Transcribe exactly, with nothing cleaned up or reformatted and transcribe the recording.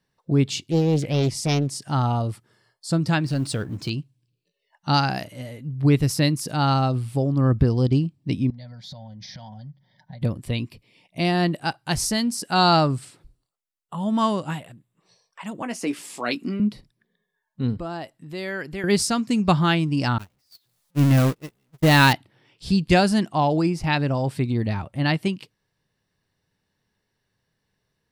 which is a sense of sometimes uncertainty, uh, with a sense of vulnerability that you never saw in Sean, I don't think, and a, a sense of almost, I, I don't want to say frightened, mm. but there there is something behind the eyes, you know, that he doesn't always have it all figured out, and I think